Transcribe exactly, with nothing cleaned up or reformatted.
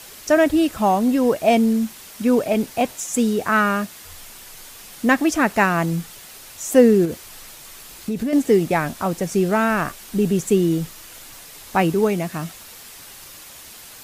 เจ้าหน้าที่ของ ยู เอ็น ยู เอ็น เอช ซี อาร์ นักวิชาการสื่อมีเพื่อนสื่ออย่างอัลจาซีรา บี บี ซี ไปด้วยนะคะ